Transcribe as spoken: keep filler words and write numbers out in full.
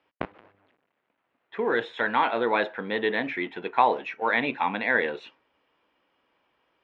Tourists are not otherwise permitted entry to the college or any common areas.